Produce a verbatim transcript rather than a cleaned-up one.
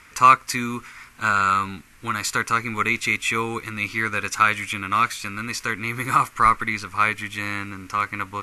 talk to, um, when I start talking about H H O and they hear that it's hydrogen and oxygen, then they start naming off properties of hydrogen and talking about